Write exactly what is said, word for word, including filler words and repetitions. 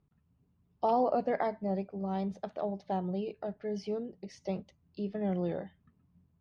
All other agnatic lines of the old family are presumed extinct even earlier.